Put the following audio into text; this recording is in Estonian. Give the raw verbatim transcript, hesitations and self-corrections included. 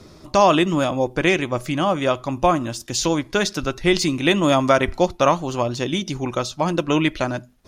T A lennujaama opereeriva Finavia kampaaniast, kes soovib tõestada, et Helsingi lennujaam väärib kohta rahvusvahelise eliidi hulgas, vahendab Lonely Planet.